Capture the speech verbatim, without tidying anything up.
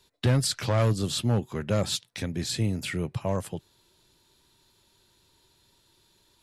Dense clouds of smoke or dust can be seen through a powerful